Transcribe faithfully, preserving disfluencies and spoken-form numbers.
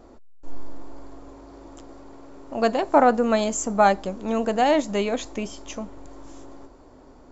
угадай породу моей собаки не угадаешь даешь тысячу